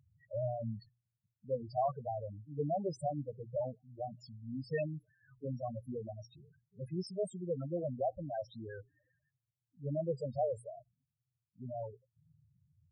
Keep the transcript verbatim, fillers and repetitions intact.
and they talk about him. The numbers tell me that they don't want to use him when he's on the field last year. If he's supposed to be the number one weapon last year, the numbers don't tell us that. You know,